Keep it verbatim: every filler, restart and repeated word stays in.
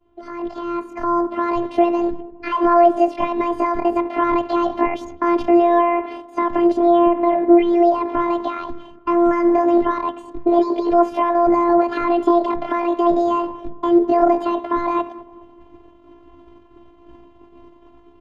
Podcast called Product Driven. I've always described myself as a product guy first. Entrepreneur, software engineer, but really a product guy. I love building products. Many people struggle though with how to take a product idea and build a tech product.